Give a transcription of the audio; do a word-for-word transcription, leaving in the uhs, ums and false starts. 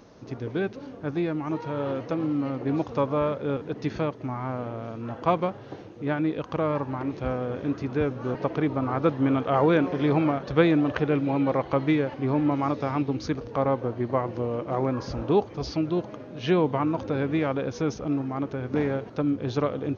انتدابات هذه معناتها تم بمقتضى اتفاق مع النقابة، يعني إقرار معناتها انتداب تقريبا عدد من الأعوان اللي هم تبين من خلال المهمة الرقابية اللي هم معناتها عندهم صلة قرابة ببعض أعوان الصندوق. الصندوق جاوب على النقطة هذه على أساس أنه معناتها هذه تم إجراء الانتداب